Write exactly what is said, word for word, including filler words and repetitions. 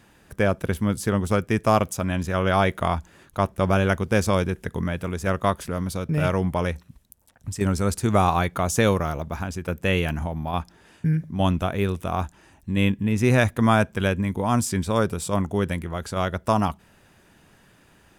teatterissa, mutta silloin kun soittiin Tarzania, niin siellä oli aikaa katsoa välillä, kun te soititte, kun meitä oli siellä kaksi lyömäsoittaja ja rumpali. Siinä oli sellaista hyvää aikaa seurailla vähän sitä teidän hommaa mm. monta iltaa. Niin, niin siihen ehkä mä ajattelen, että niin kuin Anssin soitos on kuitenkin, vaikka se on aika tana,